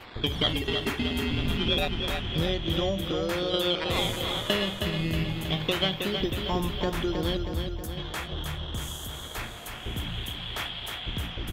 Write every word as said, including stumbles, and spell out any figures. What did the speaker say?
Mais dis donc, euh, entre vingt-huit et trente-quatre degrés.